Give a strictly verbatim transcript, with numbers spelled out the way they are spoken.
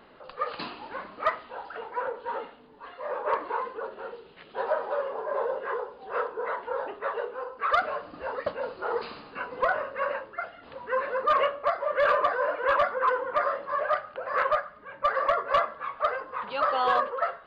Joko.